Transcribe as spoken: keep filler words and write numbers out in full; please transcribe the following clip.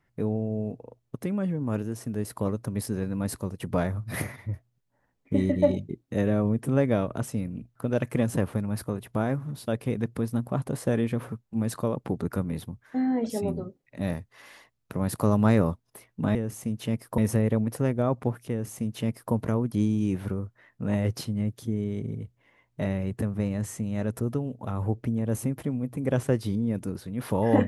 Eu, eu tenho mais memórias assim da escola, eu também estudei numa escola de bairro. E era muito legal. Assim, quando eu era criança eu fui numa escola de bairro, só que aí depois na quarta série eu já fui pra uma escola pública mesmo. Ah, já Assim, mudou. é, pra uma escola maior. Mas assim, tinha que. Mas aí era muito legal porque assim, tinha que comprar o livro, né? Tinha que. É, e também assim, era tudo. um- A roupinha era sempre muito engraçadinha dos uniformes.